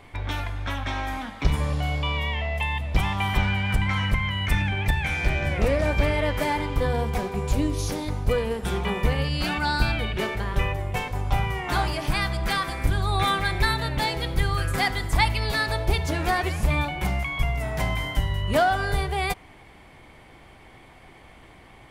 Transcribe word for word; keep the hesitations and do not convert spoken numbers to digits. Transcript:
Well, I've had about enough of your two cent words and the way you run in your mouth. No, you haven't got a clue or another thing to do except to take another picture of yourself. You're